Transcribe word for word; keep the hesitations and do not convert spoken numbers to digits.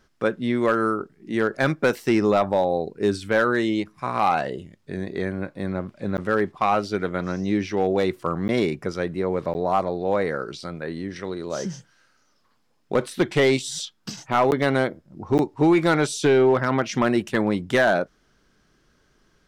but you are your empathy level is very high in in, in a in a very positive and unusual way for me, because I deal with a lot of lawyers and they're usually like, "What's the case? How are we gonna who who are we gonna sue? How much money can we get?"